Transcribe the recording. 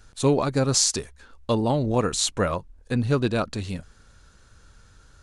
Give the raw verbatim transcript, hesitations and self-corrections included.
So I got a stick, a long water sprout, and held it out to him.